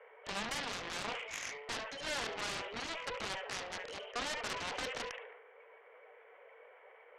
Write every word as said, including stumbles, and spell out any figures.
Tapi ya banyak sekitar anak itu berada